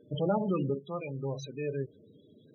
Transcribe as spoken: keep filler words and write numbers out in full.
Parlando, il dottore andò a sedere